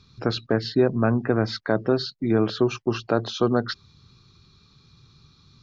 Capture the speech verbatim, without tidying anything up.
Aquesta espècie manca d'escates i els seus costats són extremadament curts.